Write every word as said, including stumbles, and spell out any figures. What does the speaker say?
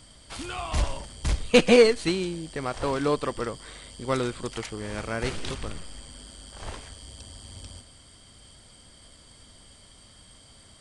¡No! Jeje, sí, te mató el otro, pero igual lo disfruto. Yo voy a agarrar esto para...